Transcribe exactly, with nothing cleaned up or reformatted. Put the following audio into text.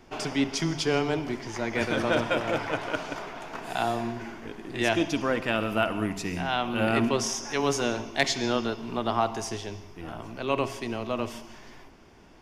To be too German, because I get a lot of... Uh, um, it's yeah. good to break out of that routine. Um, um, it was it was a actually not a not a hard decision. Yeah. Um, a lot of you know a lot of